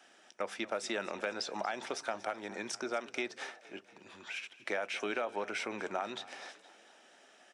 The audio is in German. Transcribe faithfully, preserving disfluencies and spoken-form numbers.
noch viel passieren. Und wenn es um Einflusskampagnen insgesamt geht, Gerhard Schröder wurde schon genannt,